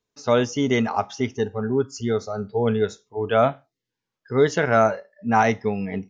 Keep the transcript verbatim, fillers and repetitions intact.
soll sie den Absichten von Lucius Antonius Bruder größerer Neigung entgegenkommen.